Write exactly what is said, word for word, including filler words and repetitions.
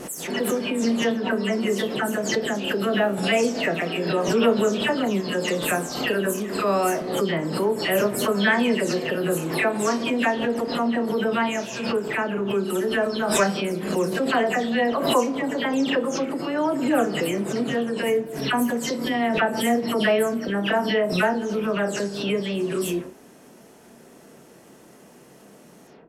Myślę, że to będzie też fantastyczna przygoda wejścia takiego dużo głębszego niż dotychczas w środowisko studentów, rozpoznanie tego środowiska właśnie także pod kątem budowania przyszłych kadr kultury, zarówno właśnie twórców, ale także odpowiedź na pytanie, czego poszukują odbiorcy, więc myślę, że to jest fantastyczne partnerstwo dające naprawdę bardzo dużo wartości jednej i drugiej.